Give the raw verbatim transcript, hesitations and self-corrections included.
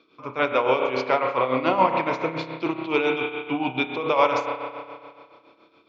atrás da outra, e os caras falando, não, aqui nós estamos estruturando tudo, e toda hora